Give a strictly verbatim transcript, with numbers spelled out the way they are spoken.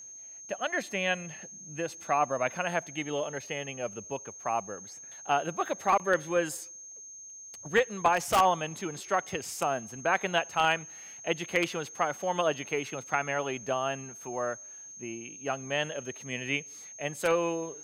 To understand this proverb, I kind of have to give you a little understanding of the book of Proverbs. Uh, the book of Proverbs was written by Solomon to instruct his sons. And back in that time, education was pri- formal education was primarily done for the young men of the community. And so